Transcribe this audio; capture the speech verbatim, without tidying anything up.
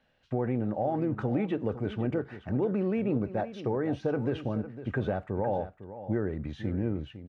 Sporting an all-new collegiate look this winter, and we'll be leading with that story instead of this one, because after all, we're A B C News.